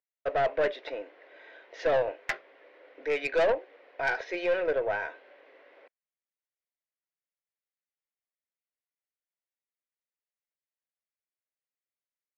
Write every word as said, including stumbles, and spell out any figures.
about budgeting. So there you go. I'll see you in a little while.